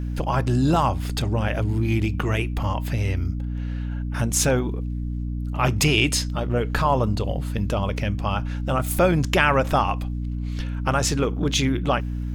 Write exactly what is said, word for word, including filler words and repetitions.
thought I'd love to write a really great part for him. And so I did. I wrote Karlendorf in Dalek Empire. Then I phoned Gareth up and I said, look, would you like